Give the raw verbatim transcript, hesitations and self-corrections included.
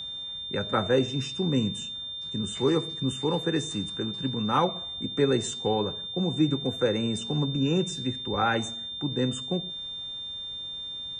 E através de instrumentos que nos, foi, que nos foram oferecidos pelo tribunal e pela escola, como videoconferência, como ambientes virtuais, pudemos concluir